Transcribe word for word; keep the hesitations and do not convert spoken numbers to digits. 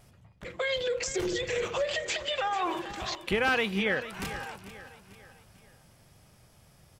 I can pick it up! Get out of here!